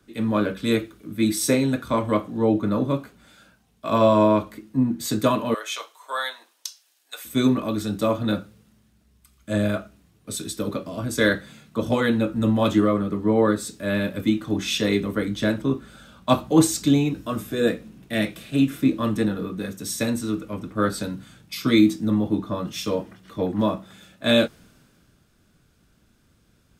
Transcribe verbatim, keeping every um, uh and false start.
in Máile Cliac, bhí saoil na Cathrach Róganóthach, ach sa don ára seo chuireann na fuaimne agus an dachanna uh, is dócha áthas ar go háireann na, na Maidí nó the roars uh, a bhí có séimh nó very gentle, ach os glín an file uh, céad fí an duine the, the senses of the, of the person tríd na mothúcán seo chomh maith. Uh,